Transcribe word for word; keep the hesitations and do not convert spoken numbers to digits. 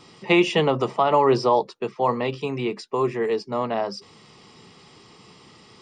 Anticipation of the final result before making the exposure is known as